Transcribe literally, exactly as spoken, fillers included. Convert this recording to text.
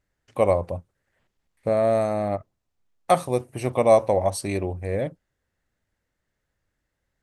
شوكولاتة. فأخذت بشوكولاتة وعصير وهيك.